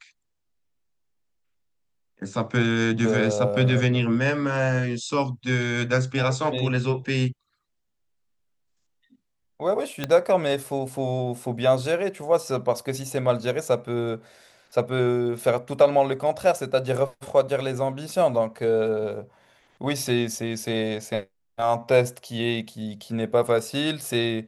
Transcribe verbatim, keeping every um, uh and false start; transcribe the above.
Et ça peut, deve- ça peut Euh, devenir même euh, une sorte de, d'inspiration pour mais les autres pays. ouais, ouais, je suis d'accord, mais il faut, faut, faut bien gérer, tu vois, c'est- parce que si c'est mal géré, ça peut, ça peut faire totalement le contraire, c'est-à-dire refroidir les ambitions. Donc, euh, oui, c'est, c'est, c'est, c'est un test qui est, qui, qui n'est pas facile. C'est,